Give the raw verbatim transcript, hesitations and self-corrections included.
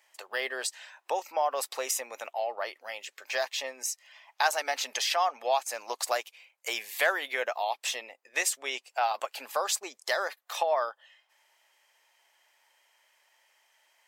the Raiders. Both models place him with an alright range of projections. As I mentioned, Deshaun Watson looks like a very good option this week, uh, but conversely, Derek Carr